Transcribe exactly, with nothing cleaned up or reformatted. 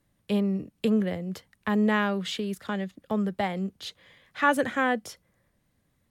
in England, and now she's kind of on the bench, hasn't had